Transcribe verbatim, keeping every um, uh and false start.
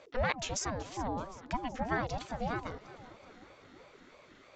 The mattress on the floor can be provided for the other.